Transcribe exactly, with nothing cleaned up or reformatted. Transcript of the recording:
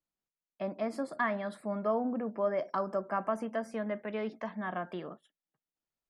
En esos años fundó un grupo de autocapacitación de periodistas narrativos.